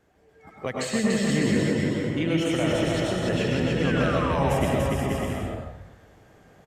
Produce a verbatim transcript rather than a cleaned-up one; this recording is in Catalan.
L'accent és lliure i les frases tendeixen a tenir el verb al final.